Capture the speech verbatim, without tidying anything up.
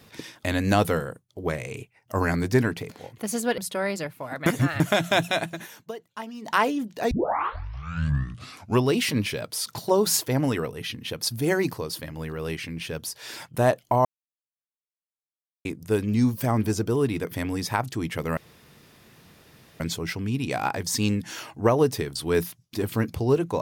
and another way around the dinner table. This is what stories are for, man. But I mean, I, I relationships, close family relationships, very close family relationships that are the newfound visibility that families have to each other on social media. I've seen relatives with different political